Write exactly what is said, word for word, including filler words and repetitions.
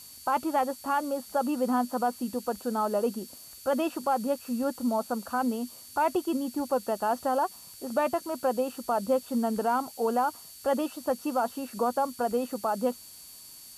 Party Rajasthan में सभी विधानसभा सीटों पर चुनाव लड़ेगी। प्रदेश उपाध्यक्ष यूथ मौसम खान ने पार्टी की नीतियों पर प्रकाश डाला। इस बैठक में प्रदेश उपाध्यक्ष नंदराम ओला, प्रदेश सचिव आशीष गौतम, प्रदेश उपाध्यक्ष